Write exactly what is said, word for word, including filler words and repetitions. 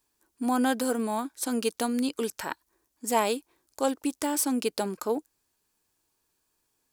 मनधर्म संगीतमनि उल्था, जाय कल्पिता संगीतमखौ